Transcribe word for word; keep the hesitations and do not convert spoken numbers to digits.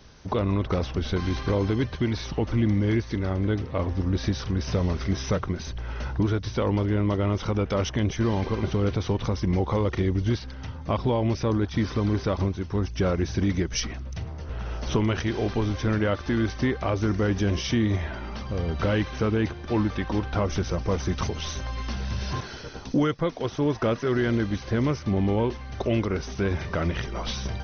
უკანონოდ გასხვისების ბრალდებით თბილისის ყოფილი მერის წინააღმდეგ აღძრული სისხლის სამართლის საქმეს. რუსეთის წარმომადგენელმა განაცხადა ტაშკენტში, რომ ამ ქვეყნის ორი ათას ოთხასი მოქალაქე ებრძვის ახლო აღმოსავლეთში ისლამური სახელმწიფოს ჯარის რიგებში. სომეხი ოპოზიციონერი აქტივისტი აზერბაიჯანში გაიქცა და იქ პოლიტიკურ თავშესაფარს ითხოვს. უეფა კოსოვოს გაწევრიანების თემას მომავალ კონგრესზე განიხილავს.